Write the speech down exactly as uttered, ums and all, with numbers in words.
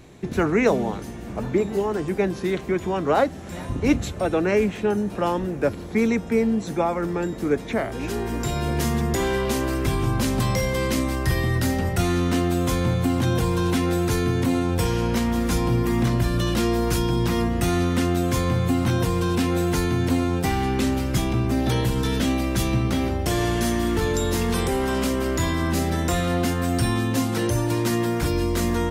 It's a real one, a big one, as you can see, a huge one, right? It's a donation from the Philippines government to the church.